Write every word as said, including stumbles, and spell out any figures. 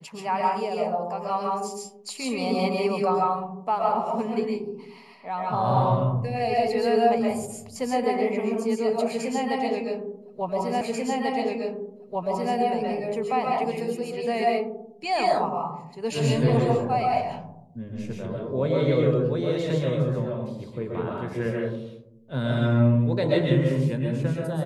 成家立业了。我刚刚去年年底我刚刚办完婚礼，然后对就觉得每现在的人生阶段，就是现在的这个我们现在是现在的这个我们现在的每个就是扮演这个角色一直在变化，觉得时间过得快呀。嗯，是的，我也有，我也深有这种体会吧，就是。嗯，我感觉人人生在